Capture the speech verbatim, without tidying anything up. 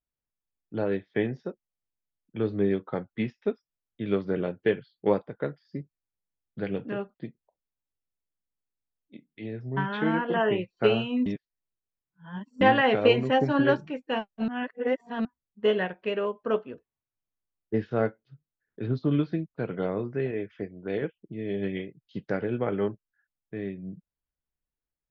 la defensa, los mediocampistas y los delanteros, o atacantes, sí, delanteros, No. sí. Y, y es muy chévere Ah, la porque cada, defensa. y, Ah, o sea, y la cada uno defensa son los cumple, que están regresando del arquero propio. exacto. Esos son los encargados de defender y de quitar el balón. eh,